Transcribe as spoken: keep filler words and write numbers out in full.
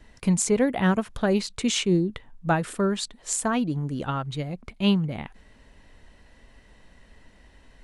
considered out of place to shoot by first sighting the object aimed at.